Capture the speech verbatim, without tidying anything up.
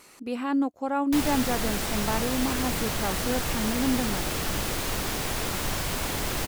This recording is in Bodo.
बेहा न'खराव निदान जादों सम्बारू, माहाजोफ्रावसो थांनो होन्दोंमोन।